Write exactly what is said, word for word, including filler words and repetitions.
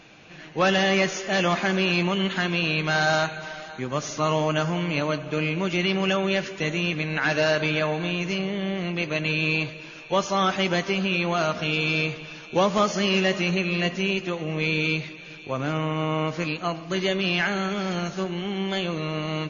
ولا يسأل حميم حميما يبصرونهم يود المجرم لو يفتدي من عذاب يومئذ ببنيه وصاحبته وأخيه وفصيلته التي تؤويه ومن في الأرض جميعا ثم ينفع